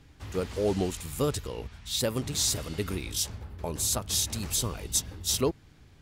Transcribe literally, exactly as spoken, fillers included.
to an almost vertical seventy-seven degrees on such steep sides. Slope